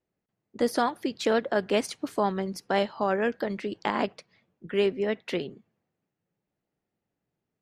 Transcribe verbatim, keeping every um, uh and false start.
The song featured a guest performance by horror country act Graveyard Train.